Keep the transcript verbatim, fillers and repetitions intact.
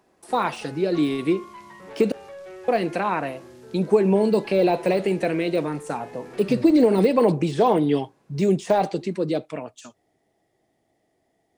fascia di allievi che dovrebbero entrare in quel mondo che è l'atleta intermedio avanzato e che quindi non avevano bisogno di un certo tipo di approccio.